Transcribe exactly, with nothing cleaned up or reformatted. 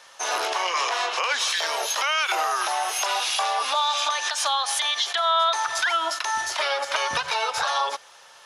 I feel better. Long like a sausage dog. Poop, poop, poop, poop, poop.